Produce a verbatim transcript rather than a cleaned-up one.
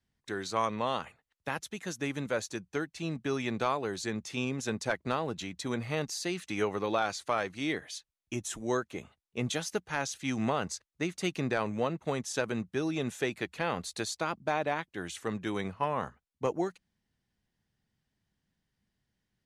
online. That's because they've invested thirteen billion dollars in teams and technology to enhance safety over the last five years. It's working. In just the past few months, they've taken down one point seven billion fake accounts to stop bad actors from doing harm. But work